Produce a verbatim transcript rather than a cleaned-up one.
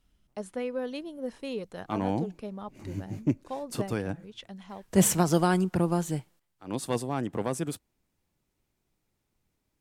Ano. Co to je? To je svazování provazy. Ano, svazování provazy.